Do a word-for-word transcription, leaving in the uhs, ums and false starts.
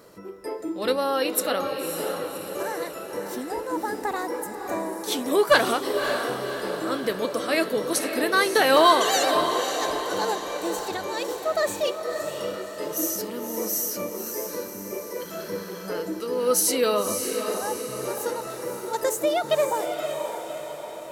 俺はいつから？ああ、昨日の晩からずっと。昨日から？なんでもっと早く起こしてくれないんだよ。ただって知らない人だし。それもそう。どうしよう。その私でよければ。